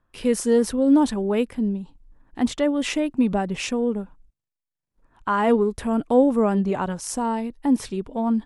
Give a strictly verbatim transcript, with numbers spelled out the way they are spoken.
Kisses will not awaken me, and they will shake me by the shoulder. I will turn over on the other side and sleep on.